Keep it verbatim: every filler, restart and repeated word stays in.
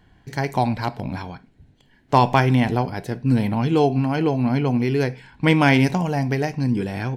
คล้ายกองทัพของเราอะต่อไปเนี่ยเราอาจจะเหนื่อยน้อยลงน้อยลงน้อยลงเรื่อยๆใหม่ๆเนี่ยต้องเอาแรงไปแลกเงินอยู่แล้ว